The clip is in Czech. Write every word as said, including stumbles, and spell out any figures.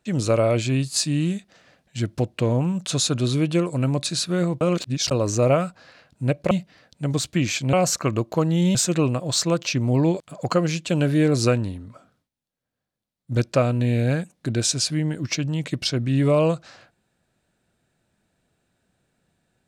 Tím zarážející, že potom, co se dozvěděl o nemoci svého velryse Lazara, nepraví, nebo spíš neláskl do koní, sedl na osla či mulu a okamžitě nevyjel za ním. Betánie, kde se svými učedníky přebýval,